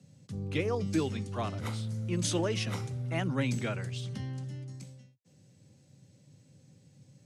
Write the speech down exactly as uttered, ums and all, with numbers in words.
Gale Building Products, insulation and rain gutters.